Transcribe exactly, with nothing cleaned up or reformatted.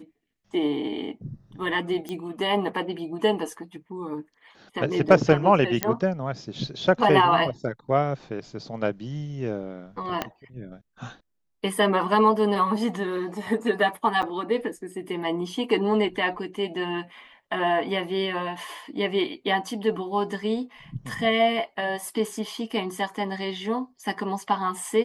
des, voilà, des bigoudens, pas des bigoudens parce que du coup, euh, ça Bah, venait c'est pas de plein seulement les d'autres régions. bigoudens, ouais, c'est ch- chaque Voilà, région a ouais, sa coiffe et c'est son habit euh, ouais. particulier. Ouais. Et ça m'a vraiment donné envie de, de- de- d'apprendre à broder parce que c'était magnifique. Et nous, on était à côté de, euh, il y avait, euh, il y avait, il y a un type de broderie Mhm. très euh, spécifique à une certaine région. Ça commence par un C.